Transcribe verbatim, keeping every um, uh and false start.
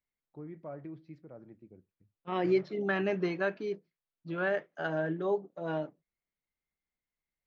कोई भी पार्टी उस चीज पे राजनीति करती है हाँ, है ये ना। चीज मैंने देखा कि जो है अ, लोग अ,